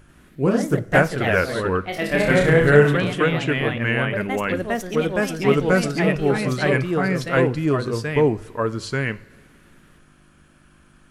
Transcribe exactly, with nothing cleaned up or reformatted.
What is the best of that sort as compared to friendship of man and wife, where the best impulses and highest ideals of both are the same?